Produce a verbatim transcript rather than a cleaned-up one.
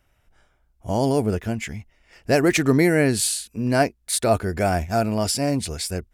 All over the country. That Richard Ramirez Night Stalker guy out in Los Angeles that